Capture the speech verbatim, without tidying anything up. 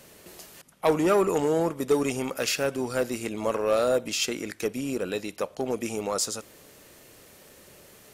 أولياء الأمور بدورهم أشادوا هذه المرة بالشيء الكبير الذي تقوم به مؤسسة